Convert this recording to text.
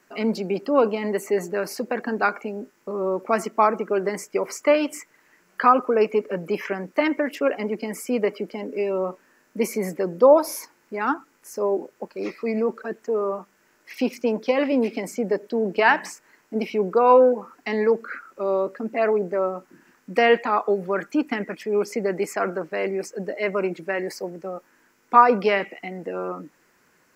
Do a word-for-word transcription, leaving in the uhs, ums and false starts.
M G B two, again, this is the superconducting uh, quasi-particle density of states, calculated at different temperature, and you can see that you can, uh, this is the dose, yeah? So, okay, if we look at uh, fifteen Kelvin, you can see the two gaps, and if you go and look, uh, compare with the delta over T temperature, you'll see that these are the values, the average values of the pi gap and the